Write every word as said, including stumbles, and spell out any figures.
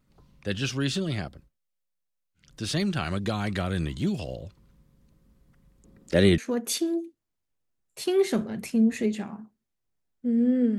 That just recently happened. At the same time, a guy got in a U-Haul. That he 说听听什么听睡着？嗯。